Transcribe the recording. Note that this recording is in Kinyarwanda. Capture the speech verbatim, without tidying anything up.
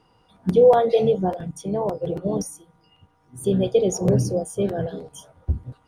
Njye uwanjye ni Valentino wa buri munsi sintegereza umunsi wa Saint Valentin